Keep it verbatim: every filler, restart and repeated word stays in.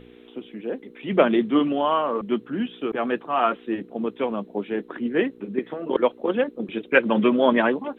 ce sujet. Et puis, ben, les deux mois de plus permettra à ces promoteurs d'un projet privé de défendre leur projet. Donc, j'espère que dans deux mois, on y arrivera.